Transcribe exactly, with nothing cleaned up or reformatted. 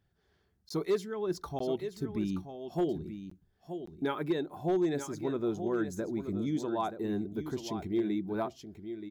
So Israel is called, so Israel to, be is called holy. to be holy. Now again, holiness now, again, is one of those words that we can use a lot in the Christian community without Christian community